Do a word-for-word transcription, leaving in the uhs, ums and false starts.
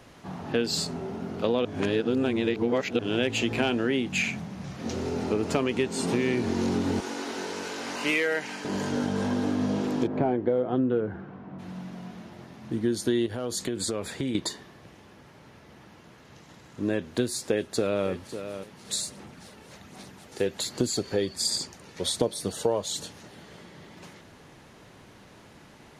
has a lot of uh, and actually can't reach. By the time it gets to here, it can't go under because the house gives off heat, and that dis that uh, that, uh, that dissipates or stops the frost.